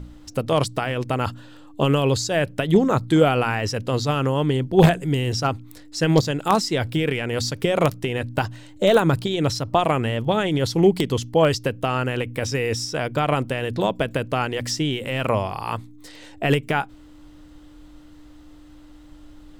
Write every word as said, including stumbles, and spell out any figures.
sitä torstai-iltana on ollut se, että junatyöläiset on saanut omiin puhelimiinsa semmoisen asiakirjan, jossa kerrottiin, että elämä Kiinassa paranee vain, jos lukitus poistetaan, eli siis karanteenit lopetetaan ja Xi eroaa. Eli